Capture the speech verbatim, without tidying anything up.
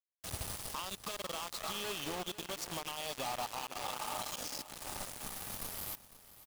अंतरराष्ट्रीय योग दिवस मनाया जा रहा है।